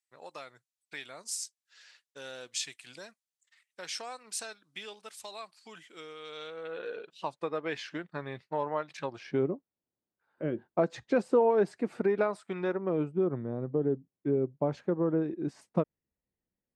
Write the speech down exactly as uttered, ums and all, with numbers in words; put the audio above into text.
O da hani freelance e, bir şekilde. Ya şu an mesela bir yıldır falan full e, haftada beş gün hani normal çalışıyorum. Evet. Açıkçası o eski freelance günlerimi özlüyorum yani böyle e, başka böyle stabil